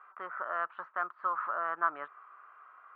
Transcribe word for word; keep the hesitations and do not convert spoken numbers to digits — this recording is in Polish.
tych przestępców na mierz.